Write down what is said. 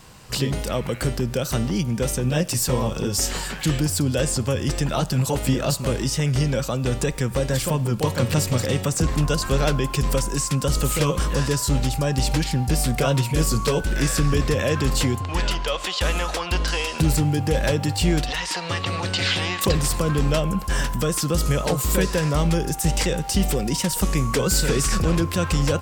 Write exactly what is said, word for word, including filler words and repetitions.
Klingt, aber könnte daran liegen, dass der neunziger ist. Du bist so leise, weil ich den Atem raub wie Asthma. Ich häng hier noch an der Decke, weil dein Schwabbel braucht kein Platz. Mach ey, was ist denn das für Reime, Kid, was ist denn das für Flow? Und lässt du dich mal dich mischen, bist du gar nicht mehr so dope. Ich so mit der Attitude, Mutti, darf ich eine Runde drehen? Du so mit der Attitude, leise, meine Mutti schläft. Freund ist mein Namen, weißt du, was mir auffällt? Dein Name ist nicht kreativ und ich heiß fucking Ghostface. Ohne Plagiat